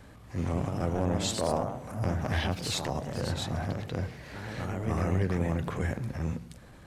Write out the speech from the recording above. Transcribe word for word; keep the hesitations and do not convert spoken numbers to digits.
You know, I want to stop. I have to stop this. I have to. I really want to quit. And